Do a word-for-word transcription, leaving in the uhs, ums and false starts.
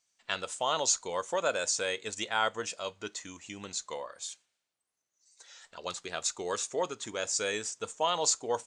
And the final score for that essay is the average of the two human scores. Now, once we have scores for the two essays, the final score